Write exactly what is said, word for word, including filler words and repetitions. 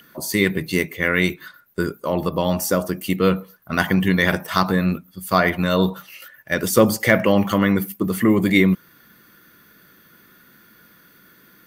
save by Jake Carey, the all the ball on Celtic keeper, and Akintunde had to tap in for five nil. Uh, the subs kept on coming with the flow of the game.